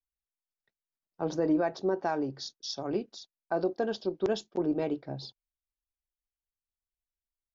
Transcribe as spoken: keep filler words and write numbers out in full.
Els derivats metàl·lics sòlids adopten estructures polimèriques.